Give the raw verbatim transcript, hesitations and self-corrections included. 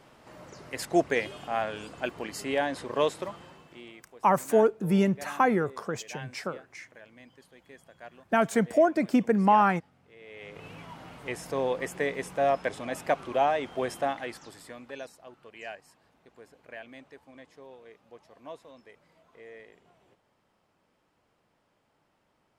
escupe al, al policía en su rostro. Are for the entire Christian church. Now, it's important to keep in mind Esto, este, esta persona es capturada y puesta a disposición de las autoridades, que pues realmente fue un hecho eh, bochornoso donde eh,